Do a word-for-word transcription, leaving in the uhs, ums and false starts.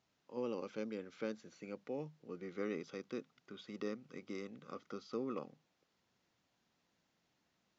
all our family and friends in Singapore will be very excited to see them again after so long.